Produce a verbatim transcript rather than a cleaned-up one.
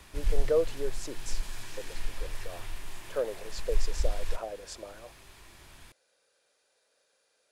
You can go to your seats, said Mister Grimshaw, turning his face aside to hide a smile.